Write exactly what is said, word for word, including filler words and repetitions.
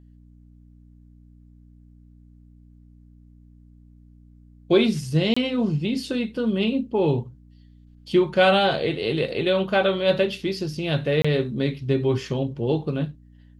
Pois é, eu vi isso aí também, pô. Que o cara, ele, ele, ele é um cara meio até difícil, assim, até meio que debochou um pouco, né?